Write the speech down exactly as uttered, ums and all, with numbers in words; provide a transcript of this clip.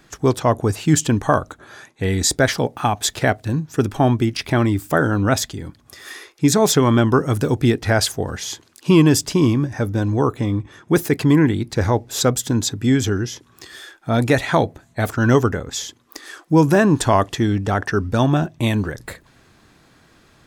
We'll talk with Houston Park, a special ops captain for the Palm Beach County Fire and Rescue. He's also a member of the Opiate Task Force. He and his team have been working with the community to help substance abusers uh, get help after an overdose. We'll then talk to Doctor Belma Andrick.